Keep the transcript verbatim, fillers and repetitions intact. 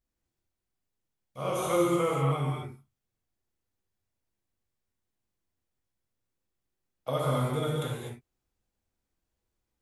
اه خالد فعلا. اه كان عندنا كان